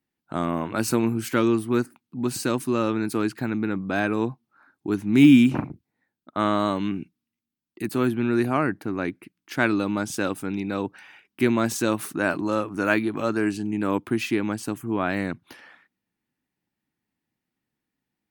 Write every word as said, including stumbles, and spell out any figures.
Um, as someone who struggles with, with self-love, and it's always kind of been a battle with me, um, it's always been really hard to, like, try to love myself and, you know, give myself that love that I give others and, you know, appreciate myself for who I am.